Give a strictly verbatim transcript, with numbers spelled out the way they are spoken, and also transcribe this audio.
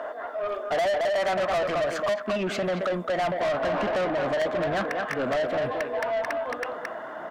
Ở đây ở đây đang yêu cầu thì mở Scope username kênh P năm của kênh Twitter mở vào đây cho mình nhé, gửi vào đây cho mình.